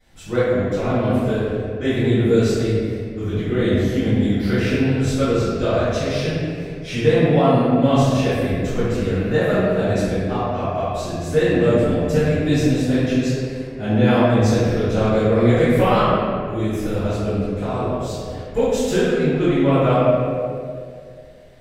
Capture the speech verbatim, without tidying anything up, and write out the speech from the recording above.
record time after leaving university with a degree in human nutrition as well as a dietitian. She then won MasterChef in twenty eleven and has been up, up, up since then, both on telly, business ventures, and now in Central Otago running a big farm with her husband Carlos. Books too, including one about